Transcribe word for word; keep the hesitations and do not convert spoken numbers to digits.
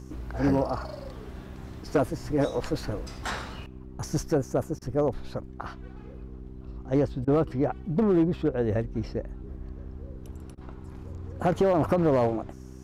anigoo ah statistical officer assistant statistical officer ah ayaa toddobaadkii dib lagu soo celiyay halkiisa halkii waan ka bilaabnay